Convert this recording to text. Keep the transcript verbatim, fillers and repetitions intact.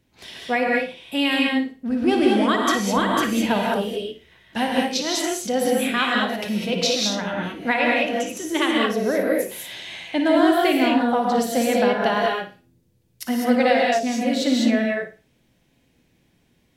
right? right? And we really, really want to want to be healthy, but it just doesn't have enough conviction around it, right? right? It just doesn't have those roots. And the last thing I'll, I'll just say about that, and we're going to transition here